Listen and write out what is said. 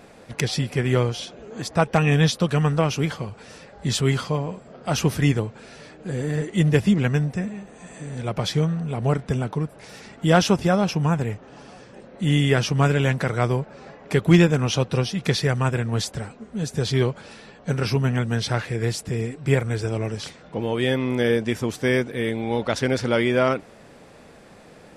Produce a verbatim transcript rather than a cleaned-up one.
Que sí, que Dios está tan en esto que ha mandado a su Hijo, y su Hijo ha sufrido eh, indeciblemente eh, la pasión, la muerte en la cruz, y ha asociado a su madre, y a su madre le ha encargado que cuide de nosotros y que sea madre nuestra. Este ha sido, en resumen, el mensaje de este Viernes de Dolores. Como bien eh, dice usted, en ocasiones en la vida